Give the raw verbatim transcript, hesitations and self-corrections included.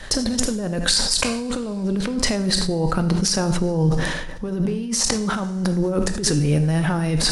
St Mister Lennox strolled along the little terraced walk under the south wall, where the bees still hummed and worked busily in their hives.